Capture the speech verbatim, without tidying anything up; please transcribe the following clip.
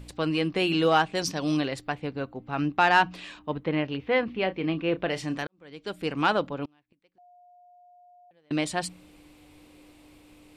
correspondiente y lo hacen según el espacio que ocupan. Para obtener licencia tienen que presentar un proyecto firmado por un arquitecto de mesas